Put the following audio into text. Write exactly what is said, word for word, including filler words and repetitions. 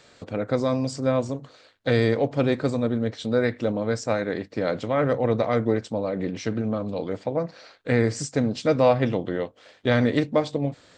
para kazanması lazım. Eee, o parayı kazanabilmek için de reklama vesaire ihtiyacı var ve orada algoritmalar gelişiyor, bilmem ne oluyor falan. Eee, sistemin içine dahil oluyor. Yani ilk başta